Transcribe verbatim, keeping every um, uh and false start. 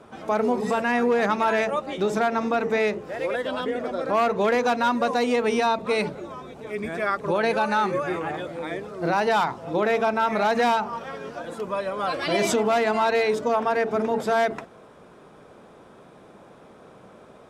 प्रमुख बनाए हुए हमारे दूसरा नंबर पे। और घोड़े का नाम बताइए भैया आपके, घोड़े का नाम राजा, घोड़े का नाम राजा यशु भाई हमारे, इसको हमारे प्रमुख साहब